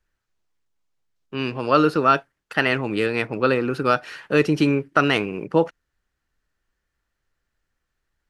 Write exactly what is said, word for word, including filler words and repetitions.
อืมผมก็รู้สึกว่าคะแนนผมเยอะไงผมก็เลยรู้สึกว่าเออจริงๆตำแหน่งพวก